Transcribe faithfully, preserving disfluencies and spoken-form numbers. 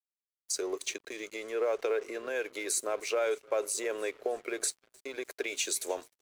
Целых четыре генератора энергии снабжают подземный комплекс электричеством.